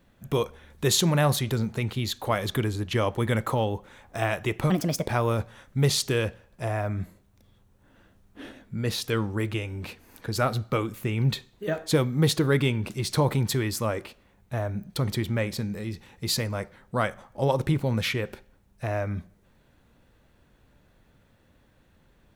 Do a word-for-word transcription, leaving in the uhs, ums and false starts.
but there's someone else who doesn't think he's quite as good as the job. We're going to call uh, the opponent to Mister Peller, Mister Um, Mister Rigging, because that's boat themed. Yeah. So Mister Rigging is talking to his like, um, talking to his mates, and he's he's saying like, right, a lot of the people on the ship, um,